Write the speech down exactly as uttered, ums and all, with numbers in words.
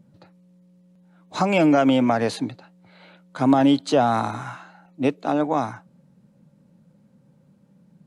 황영감이 말했습니다. 가만히 있자. 내 딸과